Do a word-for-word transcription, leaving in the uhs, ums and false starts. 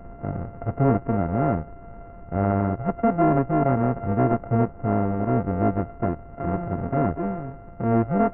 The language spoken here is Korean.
자체가 있더라면 어, 하차기온을 서울하면 간절기 근육통을 이제 이어질 수가 있습니다. 이